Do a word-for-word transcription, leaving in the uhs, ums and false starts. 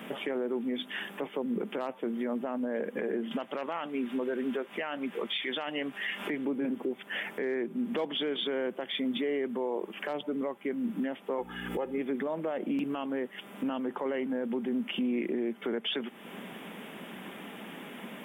ale również to są prace związane z naprawami, z modernizacjami, z odświeżaniem tych budynków. Dobrze, że tak się dzieje, bo z każdym rokiem miasto ładniej wygląda i mamy, mamy kolejne budynki, które przywrócą